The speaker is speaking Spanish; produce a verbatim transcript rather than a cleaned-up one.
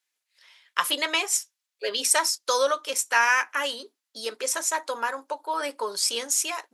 A fin de mes, revisas todo lo que está ahí y empiezas a tomar un poco de conciencia